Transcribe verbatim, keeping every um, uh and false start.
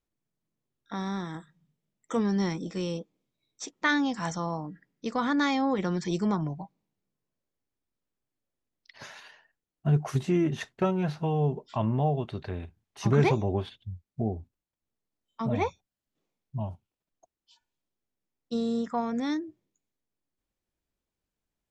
아, 그러면은 이게 식당에 가서 이거 하나요? 이러면서 이것만 먹어. 아니, 굳이 식당에서 안 먹어도 돼. 아, 그래? 집에서 먹을 수도 있고, 아, 그래? 어, 어. 이거는